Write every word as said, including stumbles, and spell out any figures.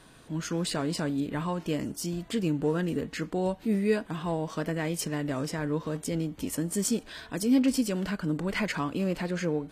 红薯小姨小姨，然后点击置顶博文里的直播预约，然后和大家一起来聊一下如何建立底层自信啊。今天这期节目它可能不会太长，因为它就是我